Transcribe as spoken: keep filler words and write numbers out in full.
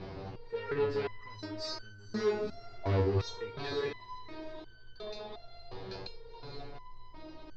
There is a presence in the room. I will speak to it.